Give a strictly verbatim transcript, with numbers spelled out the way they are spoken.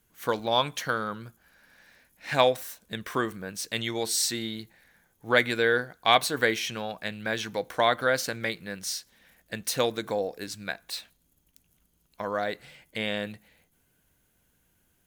for long-term health improvements, and you will see regular, observational, and measurable progress and maintenance until the goal is met. All right? And